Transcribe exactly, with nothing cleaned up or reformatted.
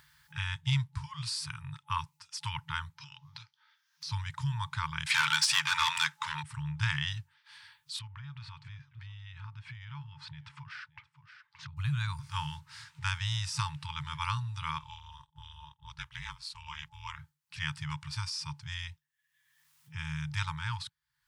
eh, impulsen att starta en podd som vi kom att kalla I fjällens sidenamnet kom från dig, så blev det så att vi, vi hade fyra avsnitt först. Så blev det, ja. Ja, där vi samtalade med varandra och, och, och det blev så i vår kreativa process att vi eh, delar med oss